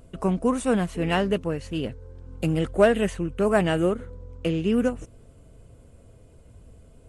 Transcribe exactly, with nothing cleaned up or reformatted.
el Concurso Nacional de Poesía, en el cual resultó ganador el libro